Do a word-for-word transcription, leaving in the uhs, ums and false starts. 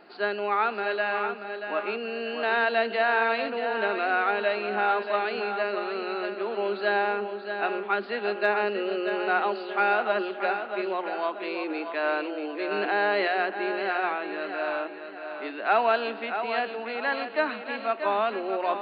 أحسن عملا وإنا لجاعلون ما عليها صعيدا جرزا أم حسبت أن أصحاب الكهف والرقيم كانوا من آياتنا عجبا إذ أوى الفتية إلى الكهف فقالوا رب